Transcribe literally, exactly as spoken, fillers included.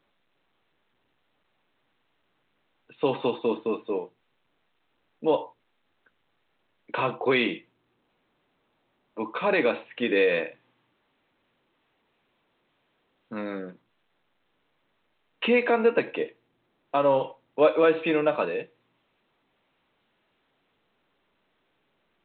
そうそうそうそうそう。もう、かっこいい。僕、彼が好きで、うん。警官だったっけ？あの、ワイ ワイエスピー の中で